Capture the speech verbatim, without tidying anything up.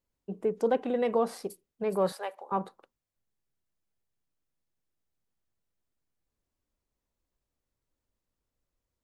E ter todo aquele negócio, negócio, né? Com auto...